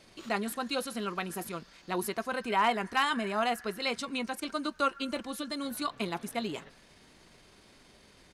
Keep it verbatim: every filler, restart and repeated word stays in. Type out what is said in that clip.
Daños cuantiosos en la urbanización. La buseta fue retirada de la entrada media hora después del hecho, mientras que el conductor interpuso el denuncio en la fiscalía.